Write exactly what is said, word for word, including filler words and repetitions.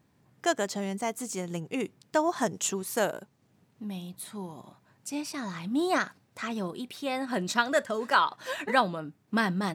各个成员在自己的领域都很出色。没错，接下来米娅她有一篇很长的投稿，让我们慢慢